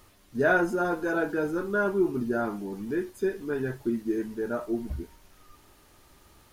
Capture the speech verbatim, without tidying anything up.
byazagaragaza nabi uyu muryango ndetse na nyakwigendera ubwe.